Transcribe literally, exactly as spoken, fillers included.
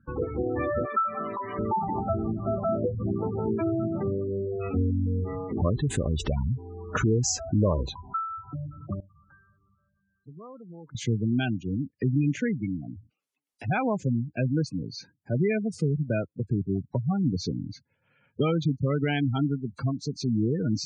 Heute für euch dann Chris Lloyd. The world of orchestras and managing is an intriguing one. How often, as listeners, have you ever thought about the people behind the scenes? Those who program hundreds of concerts a year and